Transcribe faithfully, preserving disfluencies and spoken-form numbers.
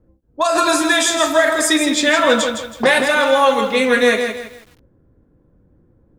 Welcome to this edition of Reckless Eating Challenge. Matt Time along with Gamer Nick.